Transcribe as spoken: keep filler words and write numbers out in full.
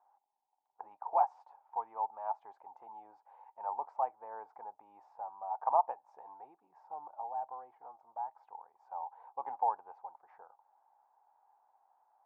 The quest for the Old Masters continues, and it looks like there is going to be some uh, comeuppance and maybe some elaboration on some backstory. So looking forward to this one for sure.